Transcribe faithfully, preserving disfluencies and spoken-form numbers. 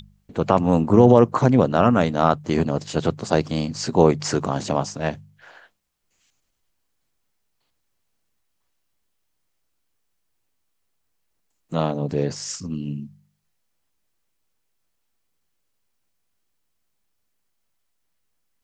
と多分グローバル化にはならないなっていうふうに私はちょっと最近すごい痛感してますね。なのです。うん。